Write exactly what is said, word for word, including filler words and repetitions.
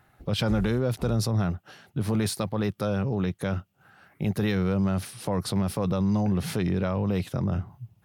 Vad känner du efter en sån här? Du får lyssna på lite olika intervjuer med folk som är födda noll fyra och liknande.